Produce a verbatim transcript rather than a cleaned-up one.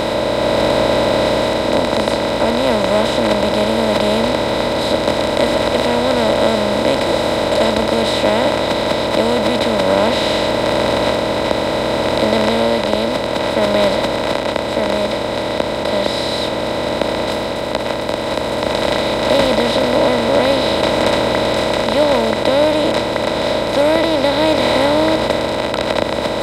I need a rush in the beginning of the game. So if if I wanna um make have a good strat, it would be to rush in the middle of the game for mid, for mid. Cause hey, there's an orb right here. Yo, thirty, thirty-nine health.